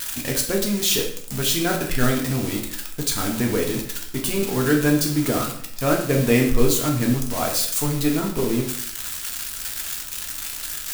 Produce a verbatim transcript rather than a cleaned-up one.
Expecting the ship, but she not appearing in a week, the time they waited, the king ordered them to be gone, telling them they imposed on him with lies, for he did not believe